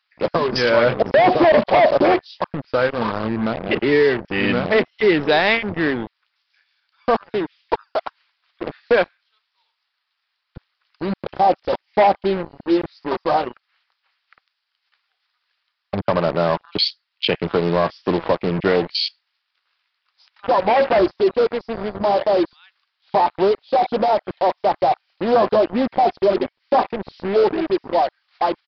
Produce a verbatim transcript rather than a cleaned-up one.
Oh, yeah. I'm silent now. He's mad. Here, dude. Mad. He's angry. Holy fuck. We got the fucking useless out. I'm coming up now. Just checking for any lost little fucking dregs. Got my face, Dicker. This is my face. Fuckwit. Shut your mouth, you cocksucker. You know, God, you cunts are going to get fucking slaughtered this way. I